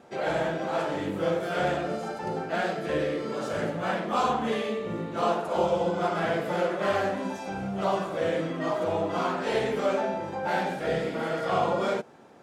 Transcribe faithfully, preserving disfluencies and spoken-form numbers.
Ben haar lieve vent en dikwijls zegt mijn mami dat oma mij verwent. Dan glimlacht oma even en geeft me gauw een